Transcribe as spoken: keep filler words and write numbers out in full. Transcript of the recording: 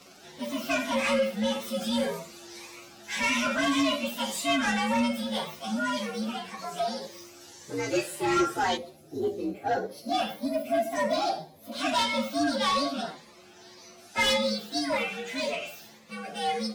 Everything that I've meant to do. I'm one hundred percent sure Mom, I want to do this. I want you to leave in a couple days. Well, now this sounds like you've been coached. Yes, he was coached all day. He came back and see me that evening. Finally, he ordered recruiters. And they